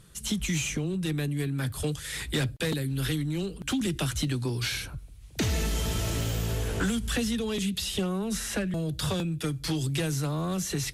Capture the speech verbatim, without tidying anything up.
Institution d'Emmanuel Macron et appelle à une réunion tous les partis de gauche. Le président égyptien salue Trump pour Gaza, c'est ce